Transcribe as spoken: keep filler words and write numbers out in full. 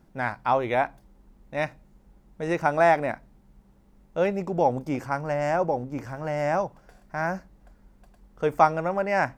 นะเอาอีกแล้วเนี่ยไม่ใช่ครั้งแรกเนี่ยเอ้ยนี่กูบอกมึงกี่ครั้งแล้วบอกมึงกี่ครั้งแล้วฮะเคยฟังกันมั้ยเนี่ย